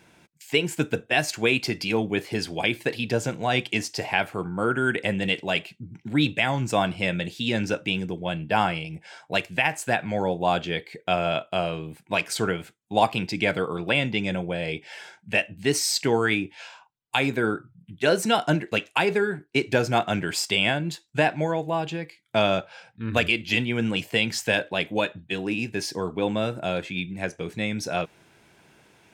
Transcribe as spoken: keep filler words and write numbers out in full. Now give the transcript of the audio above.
thinks that the best way to deal with his wife that he doesn't like is to have her murdered, and then it like rebounds on him and he ends up being the one dying. Like that's that moral logic uh, of like sort of locking together or landing in a way that this story either does not under like either it does not understand that moral logic, uh mm-hmm. like it genuinely thinks that like what Billy this or Wilma, uh she has both names, uh